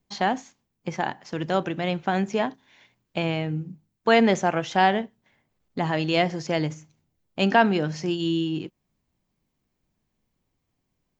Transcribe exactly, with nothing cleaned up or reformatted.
esa, sobre todo primera infancia, eh, pueden desarrollar las habilidades sociales. En cambio, si